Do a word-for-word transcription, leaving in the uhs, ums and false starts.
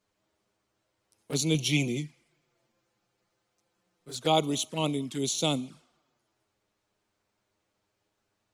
It wasn't a genie. It was God responding to his son.